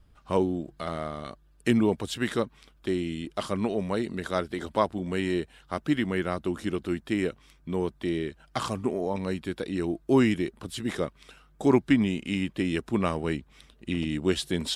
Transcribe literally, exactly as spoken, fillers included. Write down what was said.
hau uh, Inua Pasifika te akanoo mai, me kāre te ikapapu mai e hapiri mai rātou ki roto i tea no te akanoo anga i te ta i au oire Pasifika koropini i te ia puna wai i Western